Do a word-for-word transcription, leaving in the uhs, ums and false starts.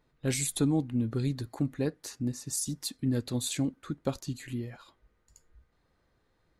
L'ajustement d'une bride complète nécessite une attention toute particulière.